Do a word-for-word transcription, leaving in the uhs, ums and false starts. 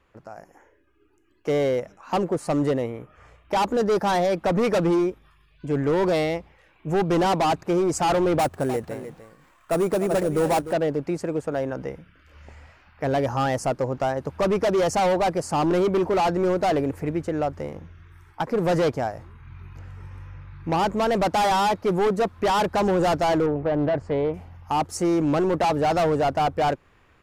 पड़ता है कि हम कुछ समझे नहीं। क्या आपने देखा है कभी कभी जो लोग हैं वो बिना बात के ही इशारों में ही बात कर लेते हैं। कभी कभी बड़े दो बात कर रहे हैं तो तीसरे को सुनाई ना दे, कहने लगे हाँ ऐसा तो होता है। तो कभी कभी ऐसा होगा कि सामने ही बिल्कुल आदमी होता है लेकिन फिर भी चिल्लाते हैं। आखिर वजह क्या है? महात्मा ने बताया कि वो जब प्यार कम हो जाता है लोगों के अंदर से, आपसी मनमुटाव ज़्यादा हो जाता है, प्यार